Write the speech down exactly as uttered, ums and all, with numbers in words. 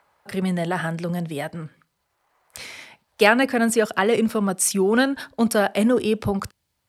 krimineller Handlungen werden. Gerne können Sie auch alle Informationen unter noe punkt